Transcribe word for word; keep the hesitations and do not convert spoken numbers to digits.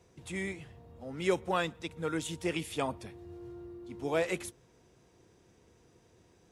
Les Tues ont mis au point une technologie terrifiante qui pourrait exp...